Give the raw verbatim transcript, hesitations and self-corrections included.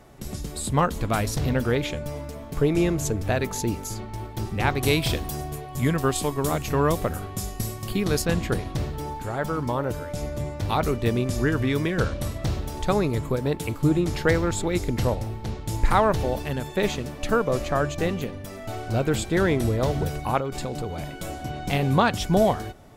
smart device integration, premium synthetic seats, navigation, universal garage door opener, keyless entry, driver monitoring, auto-dimming rear view mirror, towing equipment including trailer sway control, powerful and efficient turbocharged engine, leather steering wheel with auto tilt-away, and much more.